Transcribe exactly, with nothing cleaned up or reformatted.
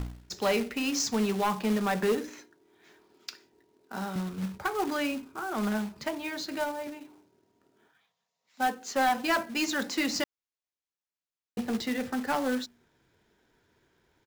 display piece when you walk into my booth. Um, probably, I don't know, ten years ago maybe. But, uh, yep, these are two, make them two different colors.